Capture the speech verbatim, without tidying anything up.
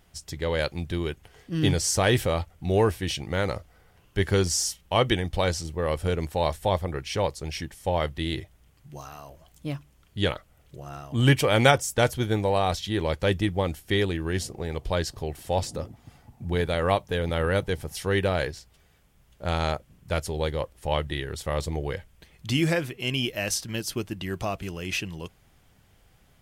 to go out and do it mm. in a safer, more efficient manner. Because I've been in places where I've heard them fire five hundred shots and shoot five deer. Wow. Yeah. You know. Wow. Literally, and that's that's within the last year. Like, they did one fairly recently in a place called Foster, where they were up there and they were out there for three days. Uh, that's all they got, five deer, as far as I'm aware. Do you have any estimates what the deer population look